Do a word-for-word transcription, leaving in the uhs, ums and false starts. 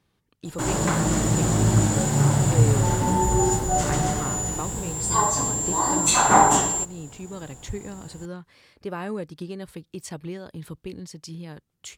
I forbindelse med fra fagbevægelsen og forskellige typer redaktører osv., det var jo, at de gik ind og fik etableret en forbindelse, de her